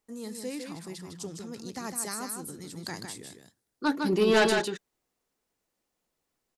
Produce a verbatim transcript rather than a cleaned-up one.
念非常非常重，他们一大家子的那种感觉。那肯定呀，这就是